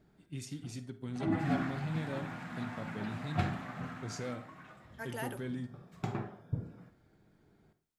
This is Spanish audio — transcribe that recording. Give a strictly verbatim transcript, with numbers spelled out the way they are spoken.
Y si, y si te pones a pensar más general, el papel higiénico, o sea, Ah, el claro. papel